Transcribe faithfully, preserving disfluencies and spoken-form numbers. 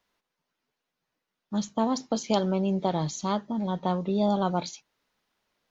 Estava especialment interessat en la teoria de la versibilitat.